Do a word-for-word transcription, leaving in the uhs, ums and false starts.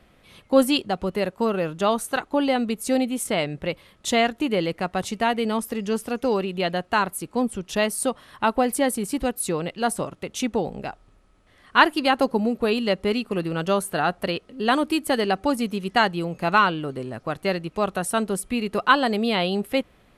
così da poter correr giostra con le ambizioni di sempre, certi delle capacità dei nostri giostratori di adattarsi con successo a qualsiasi situazione la sorte ci ponga. Archiviato comunque il pericolo di una giostra a tre, la notizia della positività di un cavallo del quartiere di Porta Santo Spirito all'anemia infettiva